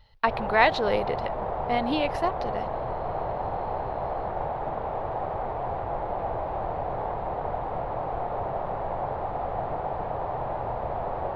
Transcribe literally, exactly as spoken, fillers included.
I congratulated him, and he accepted it.